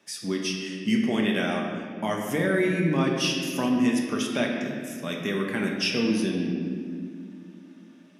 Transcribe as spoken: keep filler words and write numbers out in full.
which you pointed out are very much from his perspective, like they were kind of chosen